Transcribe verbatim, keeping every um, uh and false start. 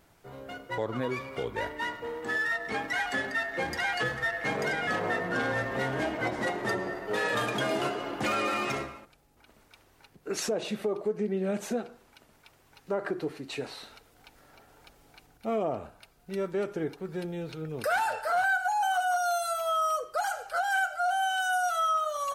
Kornel Koda. S-a și făcut dimineața? Da, cât o fi ceasul? A, e abia trecut de miezul nopții.